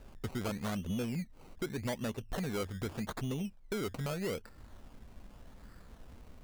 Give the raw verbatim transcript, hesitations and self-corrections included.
If we went round the moon, it would not make a penny worth of difference to me, or to my work.